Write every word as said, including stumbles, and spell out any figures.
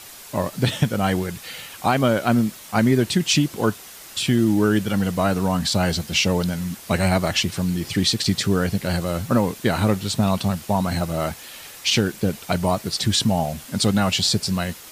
or than I would. I'm a I'm I'm either too cheap or too worried that I'm going to buy the wrong size at the show, and then like I have actually from the three sixty tour, I think I have a or no yeah How to Dismantle Atomic Bomb. I have a shirt that I bought that's too small, and so now it just sits in my